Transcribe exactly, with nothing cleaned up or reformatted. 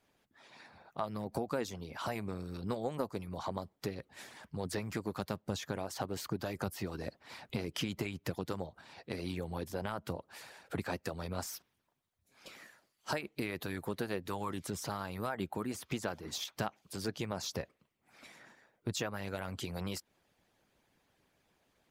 あの、公開時にハイムの音楽にもハマって、もう全曲片っ端からサブスク大活用で、えー、聴いていったことも、えー、いい思い出だなと振り返って思います。はい、えー、ということで同率さんいはリコリスピザでした。続きまして、内山映画ランキングに